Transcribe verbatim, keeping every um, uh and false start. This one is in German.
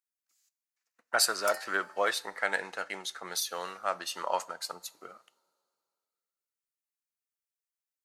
Als er sagte, wir bräuchten keine Interimskommission, habe ich ihm aufmerksam zugehört.